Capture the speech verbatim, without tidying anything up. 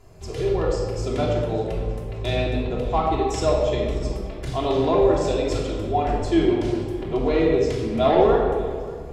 So it works symmetrical, and the pocket itself changes. On a lower setting, such as one or two, the wave is mellower,